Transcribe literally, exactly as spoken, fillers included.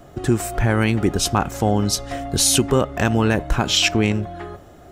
Bluetooth pairing with the smartphones, the Super AMOLED touchscreen,